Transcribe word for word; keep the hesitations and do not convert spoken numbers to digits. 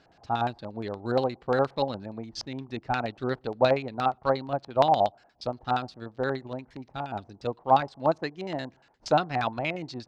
times when we are really prayerful and then we seem to kind of drift away and not pray much at all, sometimes for very lengthy times, until Christ once again somehow manages